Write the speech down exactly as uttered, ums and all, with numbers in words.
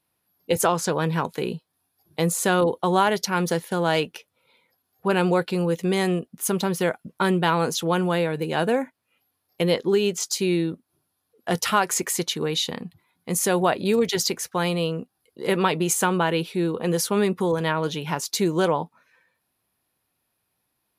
it's also unhealthy. And so a lot of times I feel like when I'm working with men, sometimes they're unbalanced one way or the other, and it leads to a toxic situation. And so what you were just explaining, it might be somebody who, in the swimming pool analogy, has too little.